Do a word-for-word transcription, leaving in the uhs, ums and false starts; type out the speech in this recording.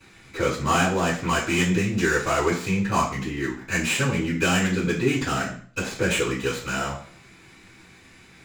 'Cause my life might be in danger if I was seen talking to you and showing you diamonds in the daytime, especially just now.